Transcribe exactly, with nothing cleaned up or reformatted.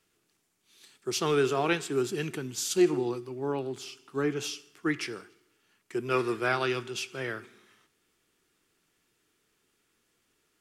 For some of his audience, it was inconceivable that the world's greatest preacher could know the valley of despair.